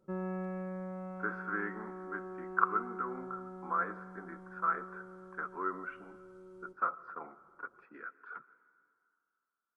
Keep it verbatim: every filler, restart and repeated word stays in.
Deswegen wird die Gründung meist in die Zeit der römischen Besatzung datiert.